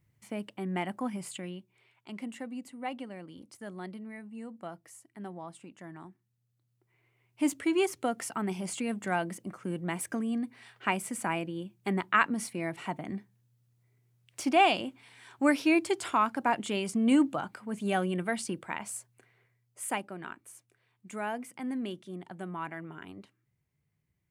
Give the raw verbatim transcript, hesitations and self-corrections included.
and medical history, and contributes regularly to the London Review of Books and the Wall Street Journal. His previous books on the history of drugs include Mescaline, High Society, and The Atmosphere of Heaven. Today, we're here to talk about Jay's new book with Yale University Press, Psychonauts, Drugs and the Making of the Modern Mind.